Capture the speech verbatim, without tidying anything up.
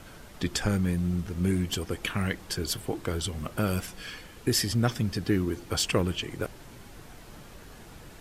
determine the moods or the characters of what goes on Earth. This is nothing to do with astrology.